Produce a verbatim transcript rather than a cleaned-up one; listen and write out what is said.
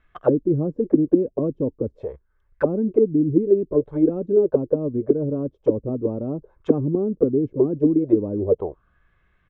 ઐતિહાસિક રીતે અચોક્કસ છે, કારણ કે દિલ્હીને પૃથ્વીરાજના કાકા વિગ્રહરાજ ચોથા દ્વારા ચાહમાન પ્રદેશમાં જોડી દેવાયું હતું.